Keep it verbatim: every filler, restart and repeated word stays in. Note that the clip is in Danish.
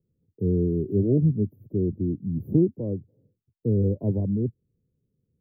øh, Europamesterskabet i fodbold, øh, og var med